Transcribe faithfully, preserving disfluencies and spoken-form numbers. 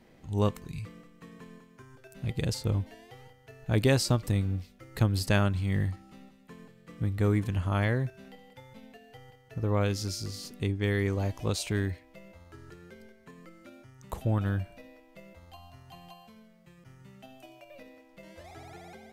Lovely. I guess so. I guess something comes down here. We can go even higher. Otherwise, this is a very lackluster corner.